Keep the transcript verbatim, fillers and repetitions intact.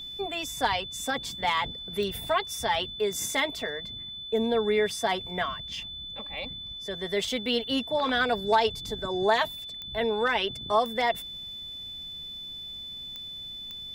these sights such that the front sight is centered in the rear sight notch. Okay. So that there should be an equal amount of light to the left and right of that